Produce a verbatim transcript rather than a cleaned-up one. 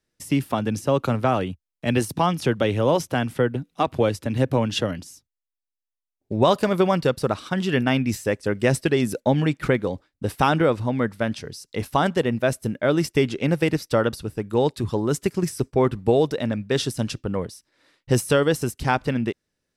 C fund in Silicon Valley and is sponsored by Hillel Stanford, Upwest, and Hippo Insurance. Welcome everyone to episode one hundred ninety-six. Our guest today is Omri Kriegel, the founder of Homeward Ventures, a fund that invests in early-stage innovative startups with a goal to holistically support bold and ambitious entrepreneurs. His service is captained in the